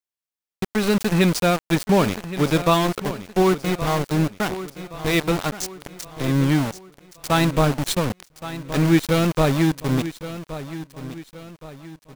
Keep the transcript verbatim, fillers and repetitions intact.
He presented himself this morning with a bond of forty thousand francs, payable at in you, signed by the son, and returned by you to me.